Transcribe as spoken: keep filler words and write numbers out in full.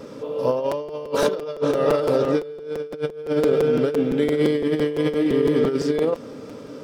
آخر العهد مني بزيارة